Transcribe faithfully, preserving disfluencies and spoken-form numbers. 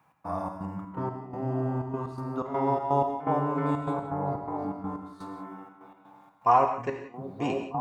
Sanctus Dominus. Parte B.